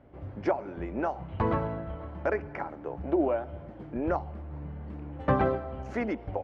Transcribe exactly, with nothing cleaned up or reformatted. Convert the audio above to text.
Jolly, no. Riccardo. due. No. Filippo.